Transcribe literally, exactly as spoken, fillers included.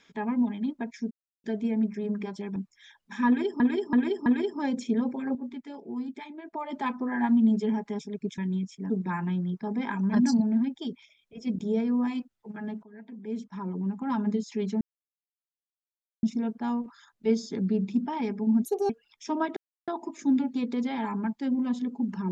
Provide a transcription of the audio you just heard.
আমার মনে নেই, বাট সুতা দিয়ে আমি ড্রিম ক্যাচার ভালোই ভালোই ভালোই ভালোই হয়েছিল। পরবর্তীতে ওই টাইমের পরে তারপর আর আমি নিজের হাতে আসলে কিছু নিয়েছিলাম, বানাইনি। তবে আমার না আচ্ছা। মনে হয় কি, এই যে ডিআইওয়াই মানে করাটা বেশ ভালো। মনে করো আমাদের সৃজনশীলতাও বেশ বৃদ্ধি পায় এবং হচ্ছে সময়টাও খুব সুন্দর কেটে যায়। আর আমার তো এগুলো আসলে খুব ভালো